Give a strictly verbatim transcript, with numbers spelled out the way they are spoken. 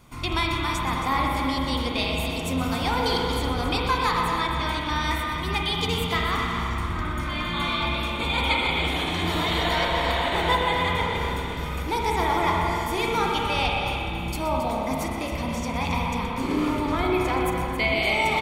で参りました。ガールズミーティングです。いつものようにいつものメンバーが集まっております。みんな元気ですか？なんかさ、ほら、梅雨も明けて超もう夏って感じじゃない？あやちゃん。もう毎日暑くて、